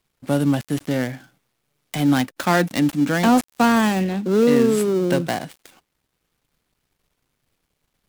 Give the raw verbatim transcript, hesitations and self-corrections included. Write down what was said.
brother, my sister, and like cards and some drinks. Oh, fun. Is Ooh. the best.